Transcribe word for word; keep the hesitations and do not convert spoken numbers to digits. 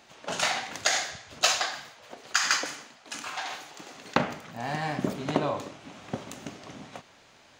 À, gini loh.